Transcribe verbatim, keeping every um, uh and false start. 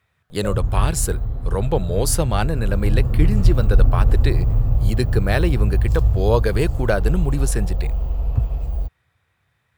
என்னோட பார்சல் ரொம்ப மோசமான நிலைமையில கிழிஞ்சி வந்தத பாத்துட்டு இதுக்கு மேல இவங்க கிட்ட போகவே கூடாதுன்னு முடிவு செஞ்சுட்டேன்.